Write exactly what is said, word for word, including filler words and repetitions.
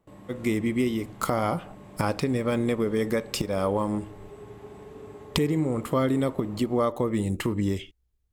bagga ebibye yekka ate ne banne bwe beegattira awamu. Teri muntu alina kuggyibwako bintu bye.